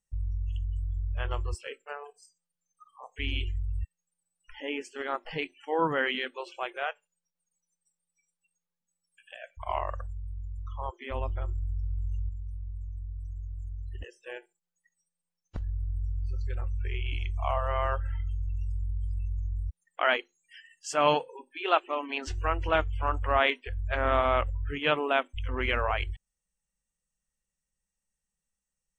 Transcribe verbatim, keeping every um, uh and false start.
And of the statements, copy, paste. We're gonna take four variables like that. Fr, copy all of them. Paste it. So it's gonna be rr. Alright. So V L F L means front left, front right, uh, rear left, rear right.